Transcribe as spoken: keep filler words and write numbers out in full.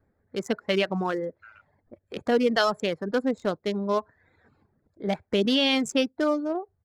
Eso sería como el está orientado hacia eso. Entonces yo tengo la experiencia y todo